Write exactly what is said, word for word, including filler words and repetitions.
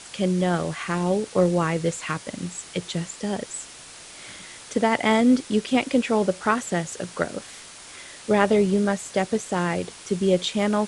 can know how or why this happens. It just does. To that end, you can't control the process of growth. Rather, you must step aside to be a channel